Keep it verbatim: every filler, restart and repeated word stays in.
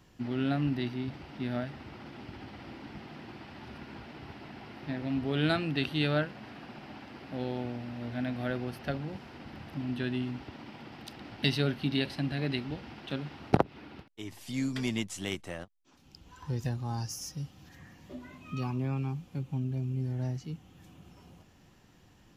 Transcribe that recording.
বললাম দেখি কি হয়, এরকম বললাম দেখি এবার। ও এখানে ঘরে বসে থাকবো, যদি এসে ওর কি রিয়াকশান থাকে দেখবো। চলো। A few minutes later ওই দেখো আসছে, জানেও না ফোনটা এমনি ধরে আছি।